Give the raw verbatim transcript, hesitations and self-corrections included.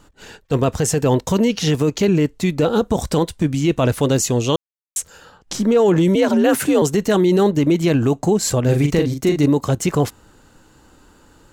Dans ma précédente chronique, j'évoquais l'étude importante publiée par la Fondation Jean Jaurès qui met en lumière l'influence déterminante des médias locaux sur la vitalité démocratique en France.